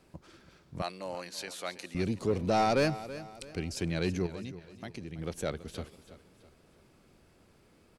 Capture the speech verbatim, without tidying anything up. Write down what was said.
vanno in senso anche di ricordare, per insegnare ai giovani, ma anche di ringraziare questa